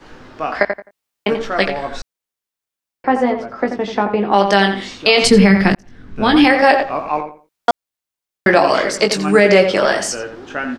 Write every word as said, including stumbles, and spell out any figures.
But like presents, Christmas shopping, all done, and two haircuts. One haircut, one hundred dollars. It's ridiculous.